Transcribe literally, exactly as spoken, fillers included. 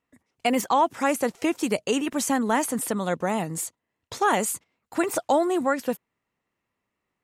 And is all priced at fifty to eighty percent less than similar brands. Plus, Quince only works with